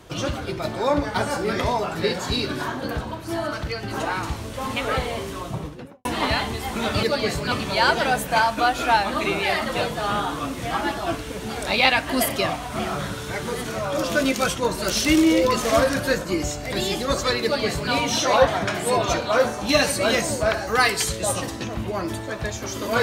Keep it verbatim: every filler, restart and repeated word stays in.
И потом осьминог летит. Я просто обожаю креветки. А я ракуски. То, что не пошло в сашими, используется здесь. То есть его сварили вкуснейший супчик. Yes, yes, rice is want. Это еще что?